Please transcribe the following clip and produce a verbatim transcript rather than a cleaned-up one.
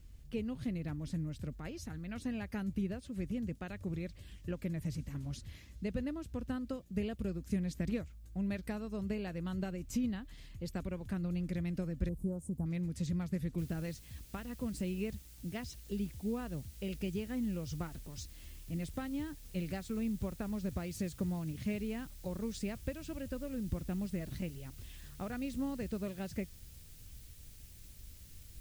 que no generamos en nuestro país, al menos en la cantidad suficiente para cubrir lo que necesitamos. Dependemos, por tanto, de la producción exterior, un mercado donde la demanda de China está provocando un incremento de precios y también muchísimas dificultades para conseguir gas licuado, el que llega en los barcos. En España, el gas lo importamos de países como Nigeria o Rusia, pero sobre todo lo importamos de Argelia. Ahora mismo, de todo el gas que